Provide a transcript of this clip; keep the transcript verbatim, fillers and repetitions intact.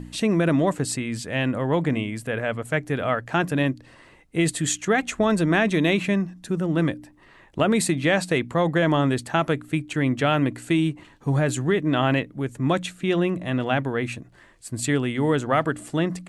metamorphoses and orogenies that have affected our continent is to stretch one's imagination to the limit. Let me suggest a program on this topic featuring John McPhee, who has written on it with much feeling and elaboration. Sincerely yours, Robert Flint.